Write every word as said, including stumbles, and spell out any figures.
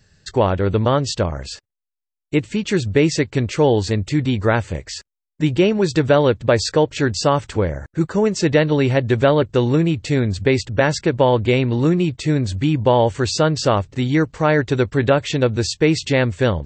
Squad or the Monstars. It features basic controls and two D graphics. The game was developed by Sculptured Software, who coincidentally had developed the Looney Tunes-based basketball game Looney Tunes B-Ball for Sunsoft the year prior to the production of the Space Jam film.